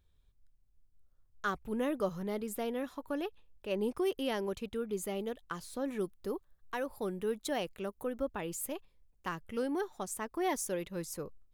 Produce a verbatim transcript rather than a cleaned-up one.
আপোনাৰ গহনা ডিজাইনাৰসকলে কেনেকৈ এই আঙঠিটোৰ ডিজাইনত আচল ৰূপটো আৰু সৌন্দৰ্য একলগ কৰিব পাৰিছে তাক লৈ মই সঁচাকৈয়ে আচৰিত হৈছোঁ।